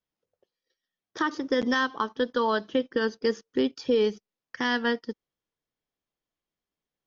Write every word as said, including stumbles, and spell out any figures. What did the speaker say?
Touching the knob of the door triggers this Bluetooth converter to